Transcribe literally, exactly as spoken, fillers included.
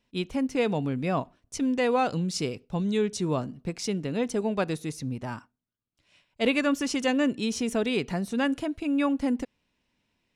이 텐트에 머물며 침대와 음식, 법률 지원, 백신 등을 제공받을 수 있습니다. 에릭 애덤스 시장은 이 시설이 단순한 캠핑용 텐트